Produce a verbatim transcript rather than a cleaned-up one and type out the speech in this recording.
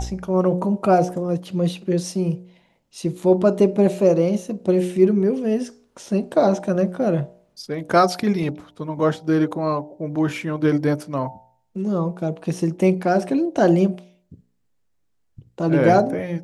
Assim, camarão com casca, mas, mas tipo assim, se for pra ter preferência, prefiro mil vezes sem casca, né, cara? Sem casca e limpo. Tu não gosta dele com, a- com o buchinho dele dentro, não. Não, cara, porque se ele tem casca, ele não tá limpo, tá É, ligado? tem,